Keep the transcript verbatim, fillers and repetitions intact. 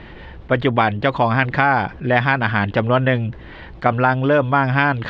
ปัจจุบันเจ้าของห้านค้าและห้านอาหารจำนวนหนึ่งกำลังเริ่มว่างห้าน